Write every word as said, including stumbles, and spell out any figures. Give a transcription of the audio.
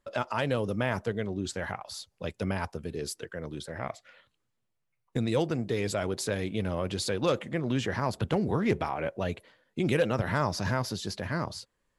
I know the math, they're going to lose their house. Like the math of it is they're going to lose their house. In the olden days, I would say, you know, I'd just say, look, you're going to lose your house, but don't worry about it. Like you can get another house. A house is just a house.